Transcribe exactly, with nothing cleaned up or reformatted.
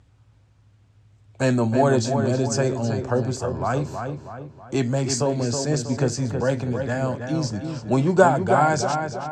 And the more that you meditate on purpose of life, it makes so much sense because he's breaking it down easily. When you got guys